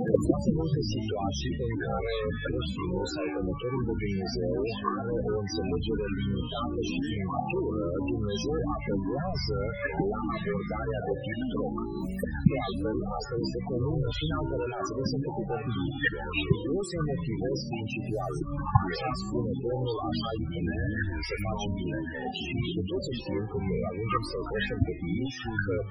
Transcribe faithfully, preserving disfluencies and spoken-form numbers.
Foarte multe situații în care creștinul sau temătorul de Dumnezeu are o înțelegere limitată și imatură, Dumnezeu apelează la abordarea de tip troc. De altfel, asta este comună și în alte relații, de exemplu cu copiii. Eu se motivez principial. Așa spune Domnul, așa e bine, se face bine. Și cu toți știm, când ajungem să creștem copiii, că